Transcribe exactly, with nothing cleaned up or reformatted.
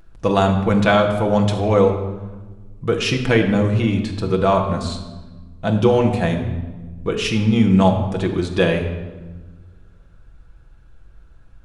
The lamp went out for want of oil, but she paid no heed to the darkness. And dawn came, but she knew not that it was day.